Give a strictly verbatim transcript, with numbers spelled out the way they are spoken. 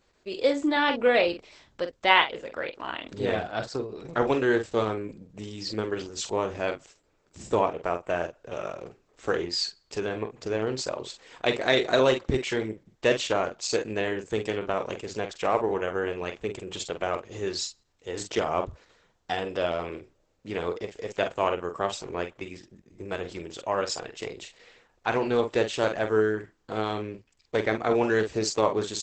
is not great, but that is a great line. Yeah, yeah, absolutely. I wonder if um, these members of the squad have thought about that uh, phrase to them, to their own selves. I, I, I like picturing Deadshot sitting there thinking about like his next job or whatever, and like thinking just about his his job, and um, you know, if if that thought ever crossed him, like these metahumans are a sign of change. I don't know if Deadshot ever um, like I, I wonder if his thought was just